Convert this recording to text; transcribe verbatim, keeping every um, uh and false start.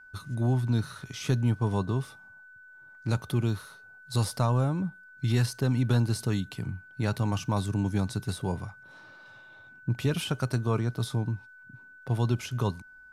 głównych siedmiu powodów, dla których zostałem, jestem i będę stoikiem. Ja, Tomasz Mazur, mówiący te słowa. Pierwsza kategoria to są powody przygodne.